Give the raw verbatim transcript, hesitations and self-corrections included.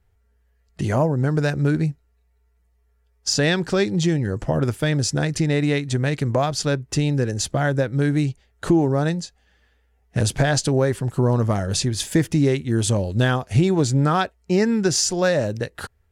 Do y'all remember that movie? Sam Clayton Junior, a part of the famous nineteen eighty-eight Jamaican bobsled team that inspired that movie, Cool Runnings, has passed away from coronavirus. He was fifty-eight years old. Now, he was not in the sled that